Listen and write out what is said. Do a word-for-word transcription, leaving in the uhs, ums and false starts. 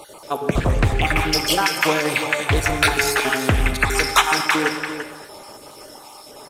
I'm in the driveway, it's a nice thing.